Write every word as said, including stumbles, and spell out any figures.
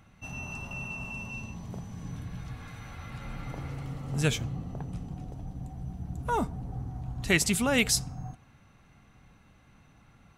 Sehr schön. Oh. Tasty Flakes.